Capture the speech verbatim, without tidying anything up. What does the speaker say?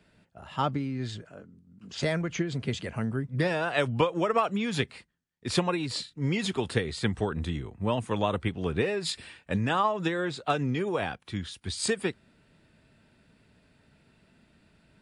uh, hobbies, uh, sandwiches in case you get hungry. Yeah, but what about music? Is somebody's musical taste important to you? Well, for a lot of people it is. And now there's a new app to specific